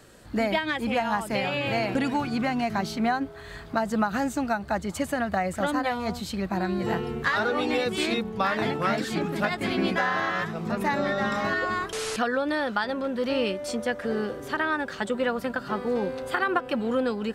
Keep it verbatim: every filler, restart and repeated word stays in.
네, 입양하세요. 입양하세요. 네. 네. 그리고 입양에 가시면 마지막 한순간까지 최선을 다해서 그럼요. 사랑해 주시길 바랍니다. 아로니네 집 많은 관심 부탁드립니다. 감사합니다. 감사합니다. 결론은 많은 분들이 진짜 그 사랑하는 가족이라고 생각하고 사랑밖에 모르는 우리